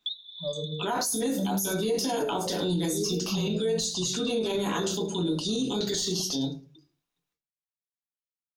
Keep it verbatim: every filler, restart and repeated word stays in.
Grub Smith absolvierte auf der Universität Cambridge die Studiengänge Anthropologie und Geschichte.